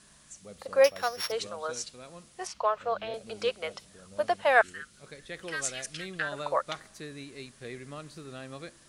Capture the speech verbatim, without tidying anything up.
A great conversationalist. This scornful and indignant with the pair of them. Okay, check all of that out. Meanwhile, though, back to the E P. Remind us of the name of it.